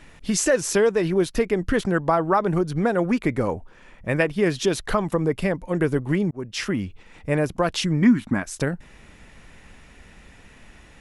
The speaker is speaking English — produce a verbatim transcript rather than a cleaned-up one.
He says, sir, that he was taken prisoner by Robin Hood's men a week ago, and that he has just come from the camp under the greenwood tree, and has brought you news, master.